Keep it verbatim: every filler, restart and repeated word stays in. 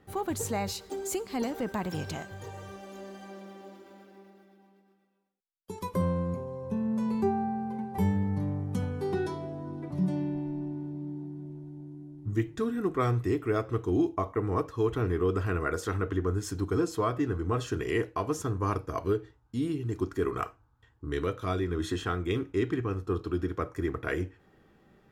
forward slash Sinhala web අඩවියට. වික්ටෝරියානු ප්‍රාන්තයේ ක්‍රියාත්මක වූ අක්‍රමවත් hotel නිරෝධායන වැඩසටහන පිළිබඳ සිදු කළ ස්වාධීන විමර්ශනයේ අවසන් වාර්තාව ඊයේ නිකුත් කෙරුණා. මෙම කාලීන විශේෂාංගයෙන් ඒ පිළිබඳ තොරතුරු ඉදිරිපත් කිරීමටයි